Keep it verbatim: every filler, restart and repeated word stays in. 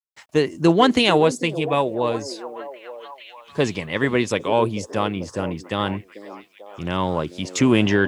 The the one thing I was thinking about was, because again, everybody's like, oh, he's done, he's done, he's done. You know, like he's too injured.